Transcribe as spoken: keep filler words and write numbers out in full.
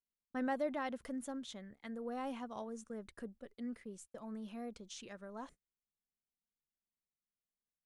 My mother died of consumption, and the way I have always lived could but increase the only heritage she ever left.